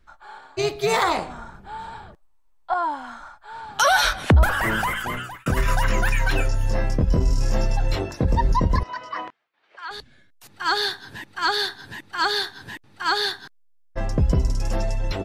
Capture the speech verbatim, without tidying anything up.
ये क्या है?